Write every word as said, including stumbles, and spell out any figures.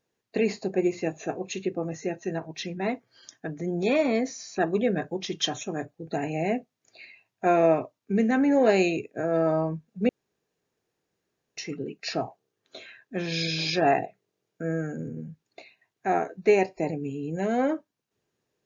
tristopäťdesiat sa určite po mesiaci naučíme. Dnes sa budeme učiť časové údaje. My na minulej my učili čo? Že um, der Termin